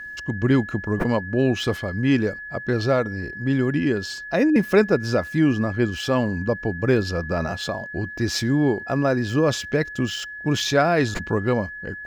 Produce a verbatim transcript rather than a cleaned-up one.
descobriu que o programa Bolsa Família, apesar de melhorias, ainda enfrenta desafios na redução da pobreza da nação. O T C U analisou aspectos cruciais do programa,